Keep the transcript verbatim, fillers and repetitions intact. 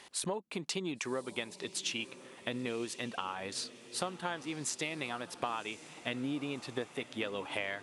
Smoke continued to rub against its cheek and nose and eyes, sometimes even standing on its body and kneading into the thick yellow hair.